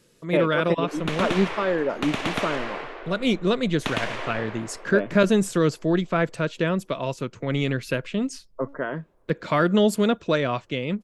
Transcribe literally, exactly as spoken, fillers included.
Want me okay, to rattle okay, off some you, more? You fire it up. You, you fire them off. Let me let me just rapid fire these. Kirk okay. Cousins throws forty-five touchdowns, but also twenty interceptions. Okay. The Cardinals win a playoff game.